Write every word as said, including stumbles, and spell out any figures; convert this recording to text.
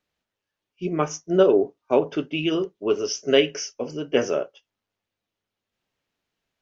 He must know how to deal with the snakes of the desert.